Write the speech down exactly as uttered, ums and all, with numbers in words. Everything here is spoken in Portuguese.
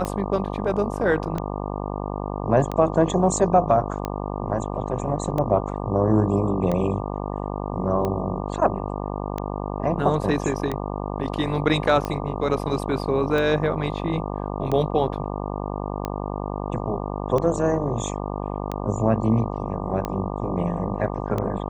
máximo enquanto estiver dando certo, né? O mais importante é não ser babaca. O mais importante é não ser babaca. Não iludir ninguém. Não. Sabe? É Não, sei, importante. sei, sei. E que não brincar assim com o coração das pessoas é realmente um bom ponto. Tipo, todas as. Eu vou admitir, eu vou admitir mesmo. É porque eu,